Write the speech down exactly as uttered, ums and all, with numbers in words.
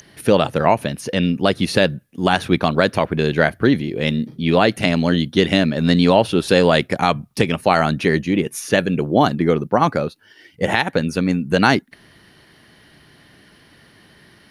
filled out their offense. And like you said last week on Red Talk, we did a draft preview, and you liked Hamler, you get him, and then you also say, like, I'm taking a flyer on Jerry Jeudy at seven to one to go to the Broncos. It happens. I mean, the night